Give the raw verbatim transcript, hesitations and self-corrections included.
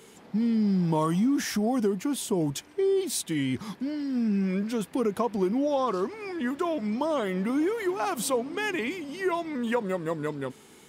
Mmm, are you sure they're just so tasty? Mmm, just put a couple in water. Mmm, you don't mind, do you? You have so many. Yum, yum, yum, yum, yum, yum.